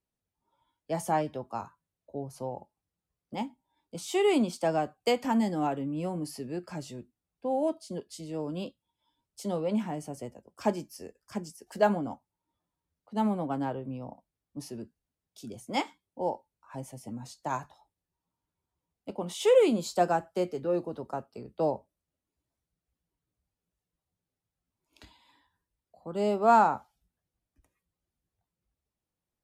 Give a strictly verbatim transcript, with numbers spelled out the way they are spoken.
野菜とか香草。ね。で種類に従って種のある実を結ぶ果樹等を地の、地上に、地の上に生えさせたと。果実、果実、果物。果物がなる実を結ぶ木ですね。を生えさせましたと。で、この種類に従ってってどういうことかっていうと、これは、